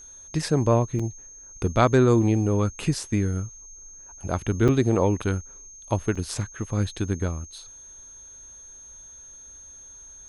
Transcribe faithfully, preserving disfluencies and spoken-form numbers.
Disembarking, the Babylonian Noah kissed the earth, and after building an altar, offered a sacrifice to the gods.